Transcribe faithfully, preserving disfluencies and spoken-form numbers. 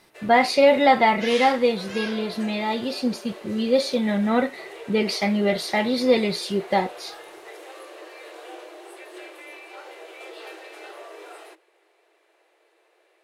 Va ser la darrera de les medalles instituïdes en honor dels aniversaris de les ciutats.